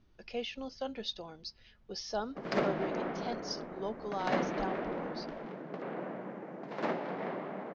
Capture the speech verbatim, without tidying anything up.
Occasional thunderstorms, with some delivering intense, localized downpours.